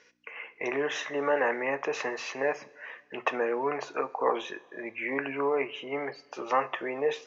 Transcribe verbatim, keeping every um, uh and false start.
Ilul sliman ɛemya-tas n snat n tmerwin akked deg yulyu agim d tẓa n twinas